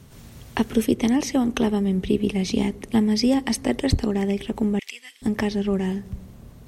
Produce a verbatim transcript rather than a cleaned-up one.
Aprofitant el seu enclavament privilegiat, la masia ha estat restaurada i reconvertida en casa rural.